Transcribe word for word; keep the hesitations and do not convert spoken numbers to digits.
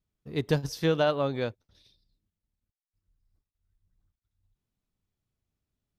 It does feel that long ago.